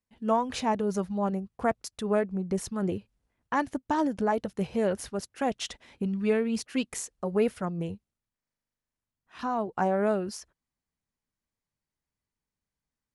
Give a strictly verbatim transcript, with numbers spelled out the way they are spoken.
Long shadows of morning crept toward me dismally, and the pallid light of the hills was stretched in weary streaks away from me. How I arose!